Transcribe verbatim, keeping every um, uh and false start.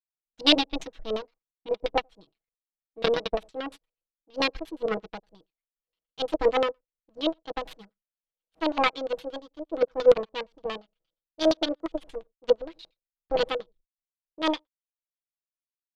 Bien de petits frères ne peut pas tenir. Le mot de pertinence vient précisément de pertinence. Et cependant, Dieu est patient. Celle-là une de ses habitudes que nous trouvons dans Pierre Fidèle. Il fait une confession de bouche pour le tabou.